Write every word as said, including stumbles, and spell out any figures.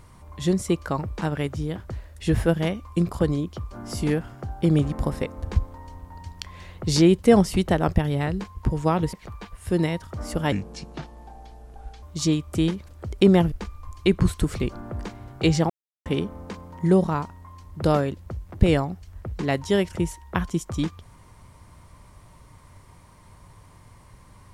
je ne sais quand, à vrai dire, je ferai une chronique sur Émilie Prophète. J'ai été ensuite à l'Impériale pour voir le Fenêtre sur Haïti. J'ai été émerveillée, époustouflée, et j'ai rencontré Laura Doyle-Péan, la directrice artistique